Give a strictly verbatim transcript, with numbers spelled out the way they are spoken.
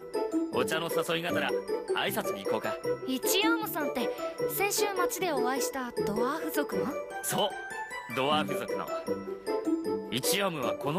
お茶の誘いがたら挨拶に行こうか。一山さんって先週町でお会いしたドワーフ族の？そう、ドワーフ族の。一山はこの